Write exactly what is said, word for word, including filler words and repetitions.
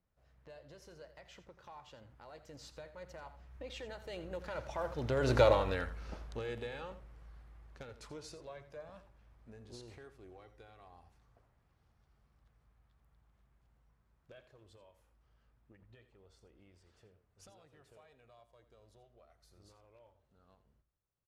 that just as an extra precaution, I like to inspect my towel, make sure nothing, no kind of particle dirt has got on there. Lay it down, kind of twist it like that, and then just mm. carefully wipe that off. That comes off ridiculously easy too. It's not like you're fighting it off like those old waxes. Not at all. No.